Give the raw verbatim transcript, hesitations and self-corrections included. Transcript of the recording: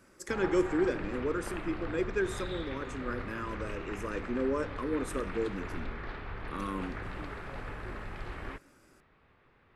let's kind of go through that, man. What are some people, maybe there's someone watching right now that is like, you know what, I want to start building a team. Um,